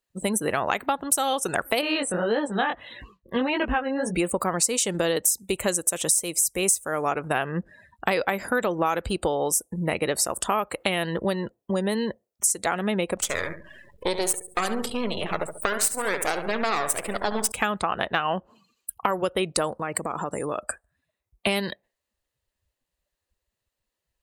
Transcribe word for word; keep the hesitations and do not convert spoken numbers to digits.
the things that they don't like about themselves and their face and this and that. And we end up having this beautiful conversation, but it's because it's such a safe space for a lot of them. I, I heard a lot of people's negative self-talk. And when women sit down in my makeup chair, it is uncanny how the first words out of their mouths, I can almost count on it now, are what they don't like about how they look. And